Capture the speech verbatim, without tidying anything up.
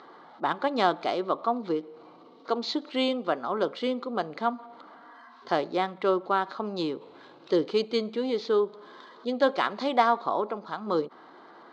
Bạn có nhờ cậy vào công việc, công sức riêng và nỗ lực riêng của mình không? Thời gian trôi qua không nhiều từ khi tin Chúa Giêsu, nhưng tôi cảm thấy đau khổ trong khoảng mười năm.